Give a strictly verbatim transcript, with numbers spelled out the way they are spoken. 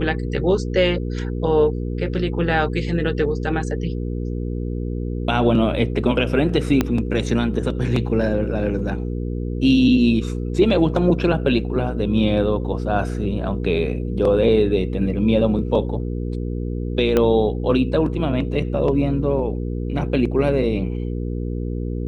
película que te guste o qué película o qué género te gusta más a ti. Ah, bueno, este, con referente sí, fue impresionante esa película, de ver- la verdad. Y sí, me gustan mucho las películas de miedo, cosas así, aunque yo de, de tener miedo muy poco. Pero ahorita últimamente he estado viendo unas películas de,